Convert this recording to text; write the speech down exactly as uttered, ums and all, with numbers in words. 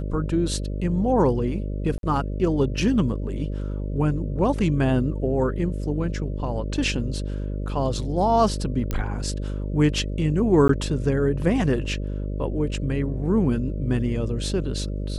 produced immorally, if not illegitimately, when wealthy men or influential politicians cause laws to be passed which inure to their advantage, but which may ruin many other citizens.